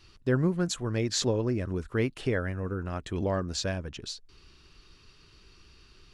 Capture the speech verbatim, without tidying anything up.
Their movements were made slowly and with great care in order not to alarm the savages.